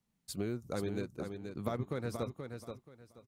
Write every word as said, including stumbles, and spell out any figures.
smooth. I mean, the, I mean, the Vibecoin has Vibecoin has stuff.